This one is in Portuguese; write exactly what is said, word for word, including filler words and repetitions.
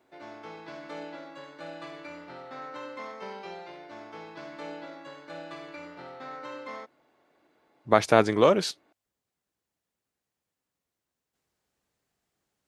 Bastardos Inglórios?